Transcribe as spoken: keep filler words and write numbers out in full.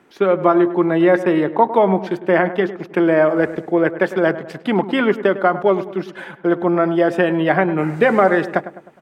valiokunnan jäseniä kokoomuksesta ja hän keskustelee ja olette kuulleet tässä lähetyksessä Kimmo Kiljusta, joka on puolustusvaliokunnan jäsen ja hän on demareista.